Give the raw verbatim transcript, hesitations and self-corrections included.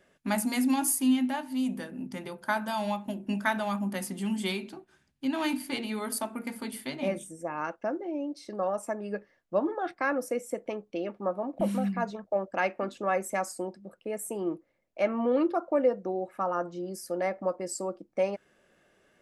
Mas mesmo assim é da vida, entendeu? Cada um, acon- com cada um acontece de um jeito e não é inferior só porque foi diferente. Exatamente. Nossa, amiga, vamos marcar, não sei se você tem tempo, mas vamos co- marcar de encontrar e continuar esse assunto, porque assim, é muito acolhedor falar disso, né, com uma pessoa que tem